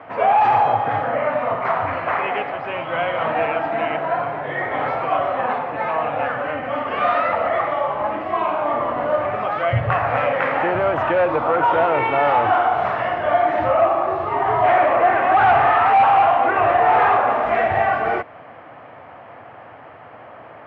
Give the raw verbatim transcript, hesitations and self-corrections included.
He gets for saying drag all day yesterday. Dude, it was good. The first round was gnarly.